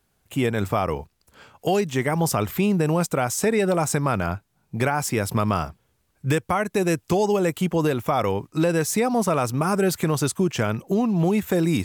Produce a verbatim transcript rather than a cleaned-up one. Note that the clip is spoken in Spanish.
aquí en El Faro. Hoy llegamos al fin de nuestra serie de la semana, Gracias, Mamá. De parte de todo el equipo del Faro, le deseamos a las madres que nos escuchan un muy feliz